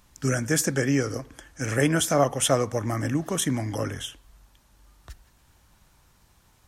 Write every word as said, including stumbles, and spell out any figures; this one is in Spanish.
Durante este período, el reino estaba acosado por mamelucos y mongoles.